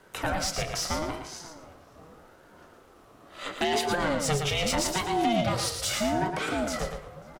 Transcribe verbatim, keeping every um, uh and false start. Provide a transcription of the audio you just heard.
characteristics. These words of Jesus have made us too repentant.